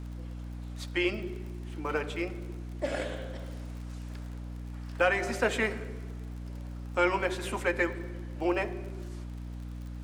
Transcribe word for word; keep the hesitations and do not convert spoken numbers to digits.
spini și mărăcini, dar există și în lume și suflete bune,